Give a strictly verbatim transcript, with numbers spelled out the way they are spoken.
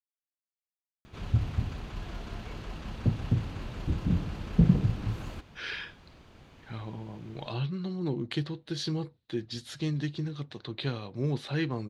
いやー、もうあんなものを受け取ってしまって実現できなかった時は、もう裁判